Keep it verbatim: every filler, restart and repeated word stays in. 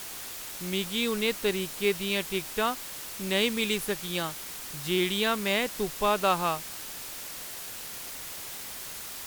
मिगी उ'नें तरीकें दियां टिकटां नेईं मिली सकियां जेह्ड़ियां में तुप्पा दा हा।